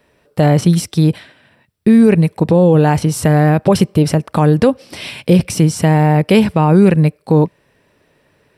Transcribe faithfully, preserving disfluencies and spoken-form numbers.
siiski üürniku poole siis positiivselt kaldu, ehk siis kehva üürniku